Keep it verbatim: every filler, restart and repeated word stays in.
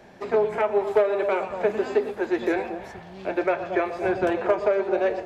This all travels well in about fifth or sixth position under Matt Johnson as they cross over the next